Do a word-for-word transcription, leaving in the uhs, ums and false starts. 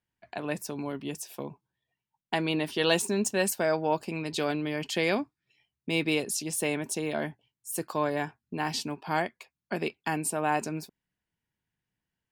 a little more beautiful. I mean, if you're listening to this while walking the John Muir Trail, maybe it's Yosemite or Sequoia National Park or the Ansel Adams.